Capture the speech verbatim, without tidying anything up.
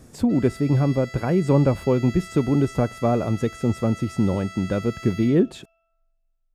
zu. Deswegen haben wir drei Sonderfolgen bis zur Bundestagswahl am sechsundzwanzigsten neunten Da wird gewählt.